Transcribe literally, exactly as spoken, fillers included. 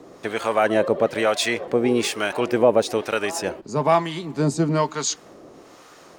Wychowani jako patrioci powinniśmy kultywować tę tradycję. Za wami intensywny okres